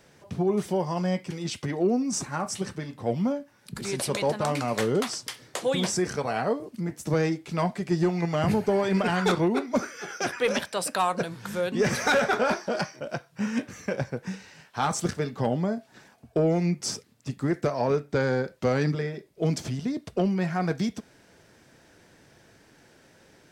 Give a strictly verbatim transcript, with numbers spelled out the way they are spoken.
Pulver Haneggen ist bei uns. Herzlich willkommen. Wir sind so total nervös. Hoi. Du sicher auch, mit drei knackigen jungen Männern hier im engen Raum. Ich bin mich das gar nicht mehr gewöhnt. Herzlich willkommen. Und die guten alten Bäumli und Philipp. Und wir haben wieder